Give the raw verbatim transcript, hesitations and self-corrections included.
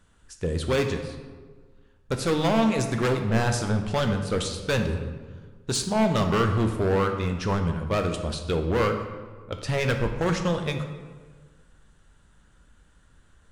stays wages. But so long as the great mass of employments are suspended, the small number who for the enjoyment of others must still work, obtain a proportional increase